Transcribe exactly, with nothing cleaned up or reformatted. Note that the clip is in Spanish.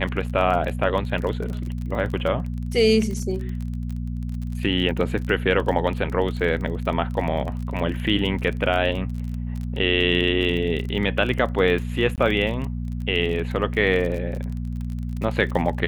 ejemplo, está, está Guns N' Roses, ¿los has escuchado? Sí, sí, sí. Sí, entonces prefiero como Guns N' Roses, me gusta más como, como el feeling que traen. Eh, y Metallica pues sí está bien, eh, solo que, no sé, como que